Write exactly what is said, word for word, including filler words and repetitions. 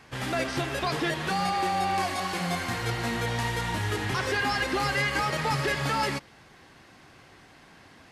Make some fucking noise! I said I can't hear no fucking noise!